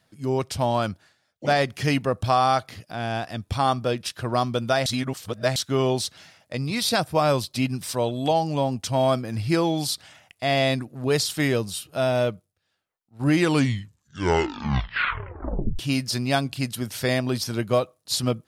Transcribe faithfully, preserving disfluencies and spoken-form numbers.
your time. They had Keebra Park uh, and Palm Beach, Currumbin. They had for their schools. And New South Wales didn't for a long, long time. And Hills and Westfields uh, really kids and young kids with families that have got some